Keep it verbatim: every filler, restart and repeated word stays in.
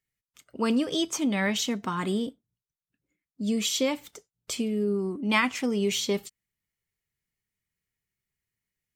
when you eat to nourish your body, you shift to, naturally you shift